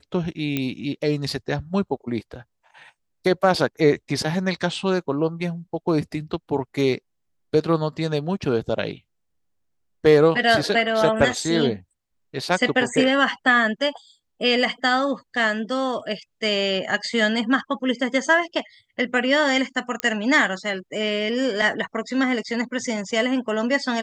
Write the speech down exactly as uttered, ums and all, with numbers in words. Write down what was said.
proyectos y, y- e iniciativas muy populistas. ¿Qué pasa? Eh, quizás en el caso de Colombia es un poco distinto porque Petro no tiene mucho de estar ahí, pero Pero, sí se, pero se aún así percibe. se Exacto, porque percibe bastante. Él ha estado buscando este, acciones más populistas. Ya sabes que el periodo de él está por terminar, o sea, el- él- la- las próximas elecciones presidenciales en Colombia son